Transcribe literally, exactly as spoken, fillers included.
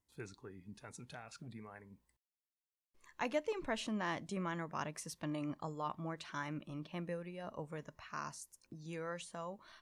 physically intensive task of demining. I get the impression that DeMine Robotics is spending a lot more time in Cambodia over the past year or so.